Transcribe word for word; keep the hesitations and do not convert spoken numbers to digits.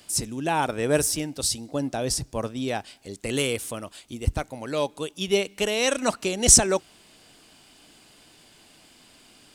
celular, de ver ciento cincuenta veces por día el teléfono y de estar como loco y de creernos que en esa locura